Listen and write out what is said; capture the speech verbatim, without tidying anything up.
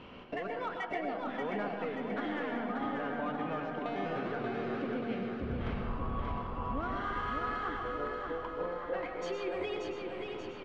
Nak tengok, nak tengok. Oh, nak tengok. Ah, korang dengar sikit. Wah, cheesy, cheesy.